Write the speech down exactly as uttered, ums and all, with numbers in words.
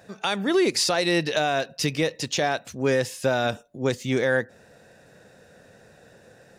I'm really excited uh, to get to chat with uh, with you, Eric.